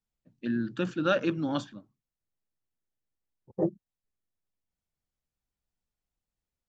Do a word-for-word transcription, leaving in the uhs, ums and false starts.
الطفل ده ابنه اصلا.